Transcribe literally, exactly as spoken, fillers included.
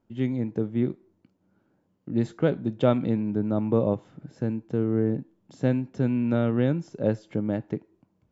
Beijing interview described the jump in the number of centenarians as dramatic